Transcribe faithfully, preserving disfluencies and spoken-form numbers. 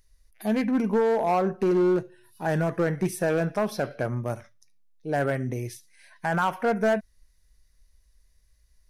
and it will go all till I know twenty-seventh of September, eleven days, and after that